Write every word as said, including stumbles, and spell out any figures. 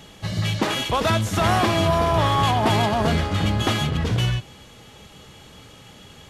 for that someone.